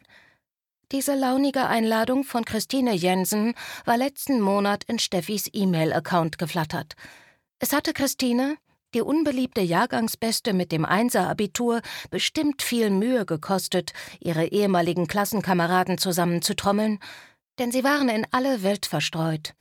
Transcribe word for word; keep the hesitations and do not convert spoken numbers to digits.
Diese launige Einladung von Christine Jensen war letzten Monat in Steffis E-Mail-Account geflattert. Es hatte Christine, die unbeliebte Jahrgangsbeste mit dem Einser-Abitur, bestimmt viel Mühe gekostet, ihre ehemaligen Klassenkameraden zusammenzutrommeln, denn sie waren in alle Welt verstreut,